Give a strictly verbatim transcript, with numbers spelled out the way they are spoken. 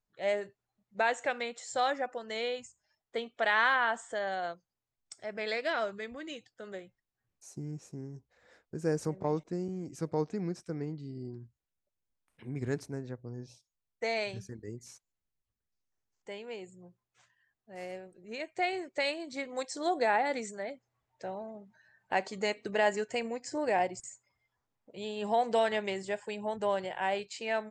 É basicamente só japonês, tem praça, é bem legal, é bem bonito também. Sim, sim. Pois é, São É Paulo bem- tem. São Paulo tem muito também de imigrantes, né, de japoneses, Tem, descendentes. tem mesmo. É, e tem, tem de muitos lugares, né? Então, aqui dentro do Brasil tem muitos lugares. Em Rondônia mesmo, já fui em Rondônia. Aí tinha